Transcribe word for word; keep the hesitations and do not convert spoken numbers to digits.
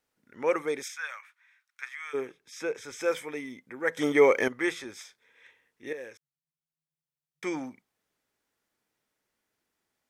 motivated self, because you're su- successfully directing your ambitions, yes, to